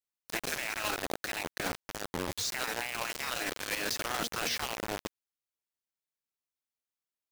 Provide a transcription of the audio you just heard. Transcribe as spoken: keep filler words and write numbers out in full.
hyvin erilainen kuin kenenkään. Siellä ei ole jäälevyjä ja se on ainoastaan Charles